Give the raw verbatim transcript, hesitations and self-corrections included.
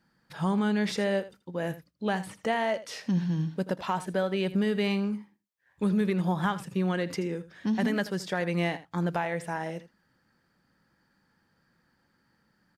home ownership, with less debt, mm-hmm. with the possibility of moving, with moving the whole house if you wanted to. Mm-hmm. I think that's what's driving it on the buyer side.